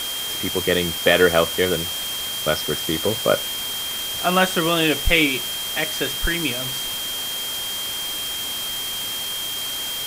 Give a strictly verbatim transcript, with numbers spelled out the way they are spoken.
to people getting better healthcare than less rich people, but unless they're willing to pay excess premiums.